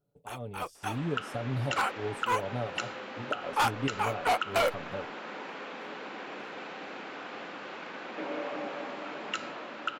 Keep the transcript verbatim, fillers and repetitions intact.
八二年十月三号播出哦。那他主打的是恋爱歌唱哦。